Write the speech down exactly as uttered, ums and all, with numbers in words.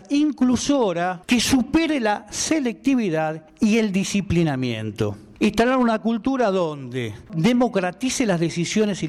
inclusora que supere la selectividad y el disciplinamiento. Instalar una cultura donde democratice las decisiones y